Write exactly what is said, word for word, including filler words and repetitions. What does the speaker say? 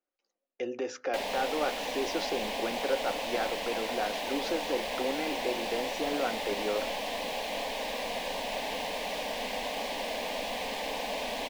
El descartado acceso se encuentra tapiado, pero las luces del túnel evidencian lo anterior.